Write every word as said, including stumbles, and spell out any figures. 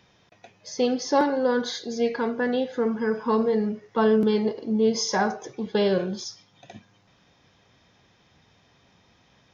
Simpson launched the company from her home in Balmain, New South Wales.